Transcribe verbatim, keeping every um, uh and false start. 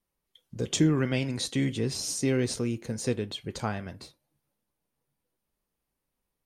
The two remaining Stooges seriously considered retirement.